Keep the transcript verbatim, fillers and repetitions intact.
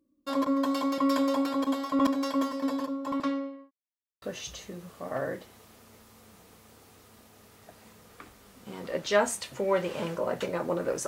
Push too hard. And adjust for the angle. I think I'm one of those